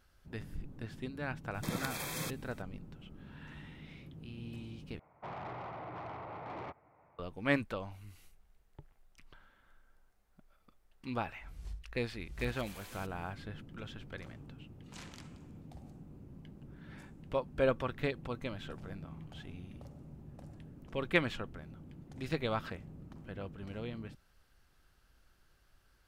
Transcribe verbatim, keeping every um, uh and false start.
descienden hasta la zona de tratamientos. Y que documento. Vale, que sí, que son puestos las, los experimentos. Po, pero ¿por qué, por qué me sorprendo? Sí. ¿Por qué me sorprendo? Dice que baje, pero primero voy a investigar.